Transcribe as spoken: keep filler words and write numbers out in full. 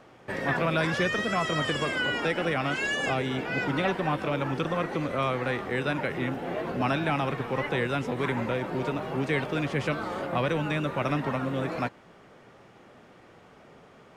മാത്രമല്ല ഈ ക്ഷേത്രത്തിന് മാത്രം മറ്റൊരു പ്രത്യേകതയാണ് ഈ കുഞ്ഞുങ്ങൾക്ക് മാത്രമല്ല മുതിർന്നവർക്കും ഇവിടെ എഴുതാൻ കഴിയും. മണലിലാണ് അവർക്ക് പുറത്ത് എഴുതാൻ സൗകര്യമുണ്ട്. പൂജ പൂജ എടുത്തതിന് ശേഷം അവർ ഒന്നേന്ന് പഠനം തുടങ്ങുന്നത്